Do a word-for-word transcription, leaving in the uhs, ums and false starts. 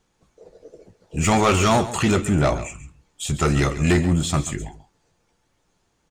Jean Valjean prit la plus large, c'est-à-dire l'égout de ceinture.